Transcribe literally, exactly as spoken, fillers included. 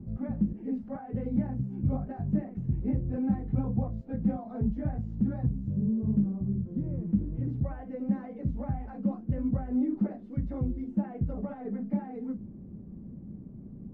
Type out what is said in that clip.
Preps, it's Friday, yes, got that text. Hit the nightclub, watch the girl undress, dress. Yeah, it's Friday night, it's right. I got them brand new crepes with chunky sides. I ride with guys with